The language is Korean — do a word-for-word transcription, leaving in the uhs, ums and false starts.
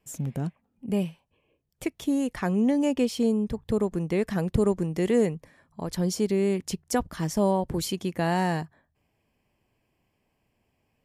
있습니다. 네. 특히 강릉에 계신 톡토로분들, 강토로분들은 어, 전시를 직접 가서 보시기가